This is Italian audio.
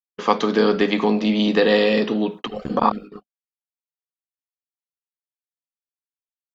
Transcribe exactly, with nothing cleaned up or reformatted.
il fatto che de- devi condividere tutto, e basta.